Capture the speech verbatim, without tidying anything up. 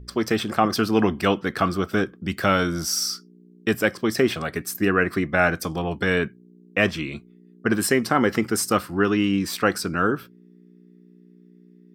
exploitation comics, there's a little guilt that comes with it because it's exploitation. Like, it's theoretically bad. It's a little bit edgy. But at the same time, I think this stuff really strikes a nerve.